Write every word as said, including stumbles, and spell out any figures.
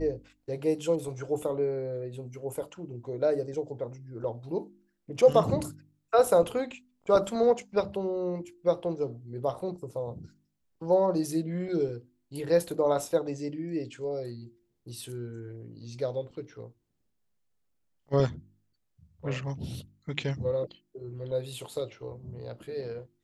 il y a gain de gens, ils ont dû refaire le, ils ont dû refaire tout. Donc euh, là, il y a des gens qui ont perdu du- leur boulot. Mais tu vois, par contre, ça, c'est un truc, tu vois, à tout moment, tu peux perdre ton, tu peux perdre ton job. Mais par contre, enfin, souvent, les élus, euh, ils restent dans la sphère des élus et tu vois, ils, ils se, ils se gardent entre eux, tu vois. Ouais, ouais, je Voilà, vois. Ok. voilà euh, mon avis sur ça, tu vois. Mais après, euh,